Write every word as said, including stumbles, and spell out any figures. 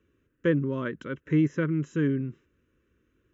Ben White at P seven soon.